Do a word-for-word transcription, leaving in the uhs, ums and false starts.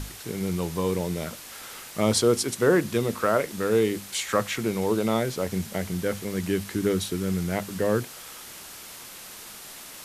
and then they'll vote on that. Uh, so it's it's very democratic, very structured and organized. I can I can definitely give kudos to them in that regard.